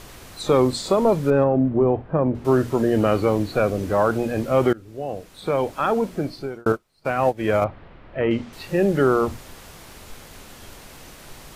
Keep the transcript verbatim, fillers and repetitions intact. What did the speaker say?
So some of them will come through for me in my Zone seven garden and others won't. So I would consider salvia a tender